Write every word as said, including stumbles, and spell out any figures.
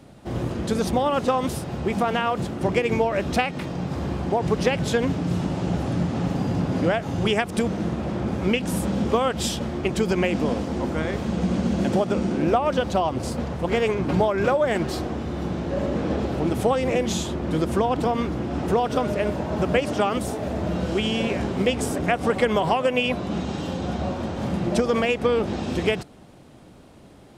To the smaller toms, we found out for getting more attack, more projection, we have to mix birch into the maple. Okay. And for the larger toms, for getting more low end, from the fourteen inch to the floor tom, floor toms and the bass drums, we mix African mahogany to the maple to get